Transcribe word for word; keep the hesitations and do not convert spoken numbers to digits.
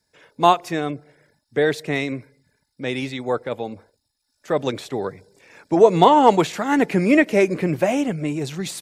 Mocked him, bears came, made easy work of him. Troubling story. But what Mom was trying to communicate and convey to me is respect.